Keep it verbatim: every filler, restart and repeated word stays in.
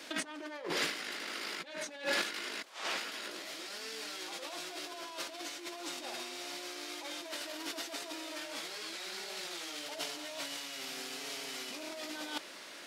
That's on the road. That's it.